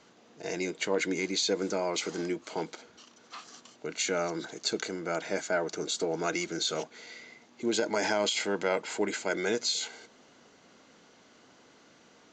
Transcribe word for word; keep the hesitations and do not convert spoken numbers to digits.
and he'll charge me eighty-seven dollars for the new pump, which um, it took him about half hour to install, not even. So he was at my house for about forty-five minutes.